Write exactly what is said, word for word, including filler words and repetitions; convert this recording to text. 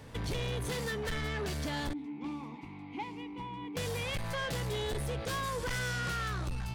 Kids in America, everybody live for the music.